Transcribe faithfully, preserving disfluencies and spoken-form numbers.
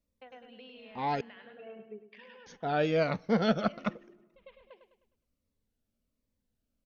Ah, ah, yeah.